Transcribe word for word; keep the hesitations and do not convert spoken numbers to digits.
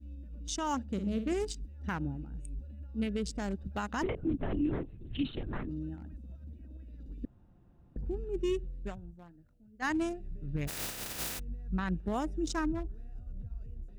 شاه که نوشت تمام است. نوشته رو تو بغلت می‌ذاری و پیش من میاد. تکون میدی به عنوان خوندن ورد. من باز میشم و